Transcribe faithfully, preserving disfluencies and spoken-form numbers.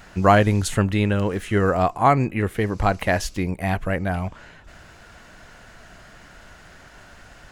Writings from Dino. If you're uh, on your favorite podcasting app right now,